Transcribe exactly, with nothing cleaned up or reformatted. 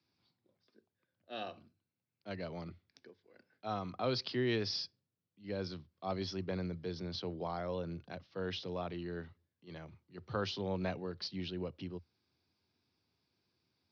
Lost it. Um, I got one. Go for it. Um, I was curious. You guys have obviously been in the business a while, and at first, a lot of your, you know, your personal networks, usually what people